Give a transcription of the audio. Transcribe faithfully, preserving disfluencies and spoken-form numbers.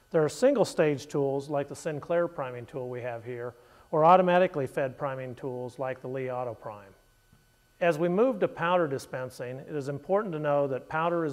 There are single-stage tools like the Sinclair priming tool we have here, or automatically fed priming tools like the Lee Auto Prime. As we move to powder dispensing, it is important to know that powder is